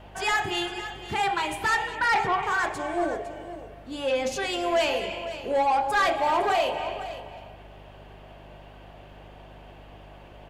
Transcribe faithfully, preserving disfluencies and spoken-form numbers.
家庭可以买三代同堂的植物，也是因为我在国会